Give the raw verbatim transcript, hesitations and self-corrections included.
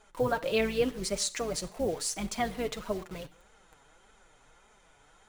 Call up Ariel, who's as strong as a horse, and tell her to hold me.